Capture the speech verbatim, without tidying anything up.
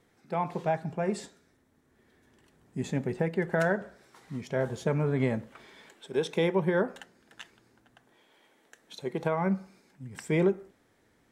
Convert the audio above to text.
Don't put back in place. You simply take your card and you start assembling it again. So this cable here, just take your time, you can feel it,